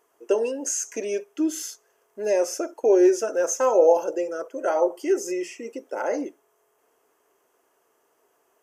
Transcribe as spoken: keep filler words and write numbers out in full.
Então, inscritos nessa coisa, nessa ordem natural que existe e que está aí.